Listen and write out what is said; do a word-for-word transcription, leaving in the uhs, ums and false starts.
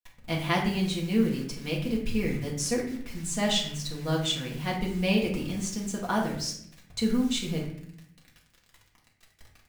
and had the ingenuity to make it appear that certain concessions to luxury had been made at the instance of others, to whom she had